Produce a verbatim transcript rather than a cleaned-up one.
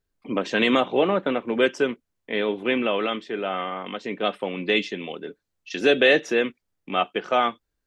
בשנים האחרונות אנחנו בעצם עוברים לעולם של מה שנקרא Foundation Model, שזה בעצם מהפכה